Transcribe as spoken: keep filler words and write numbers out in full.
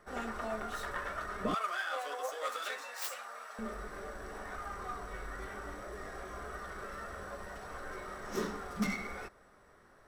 Nine cars. Bottom half of the fourth inning.